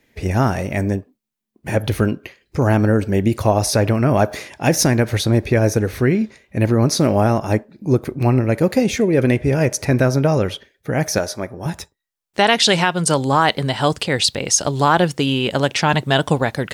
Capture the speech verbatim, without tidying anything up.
P I and then have different parameters, maybe costs. I don't know. I've, I've signed up for some A P Is that are free. And every once in a while, I look at one and like, okay, sure, we have an A P I. It's ten thousand dollars for access. I'm like, what? That actually happens a lot in the healthcare space. A lot of the electronic medical record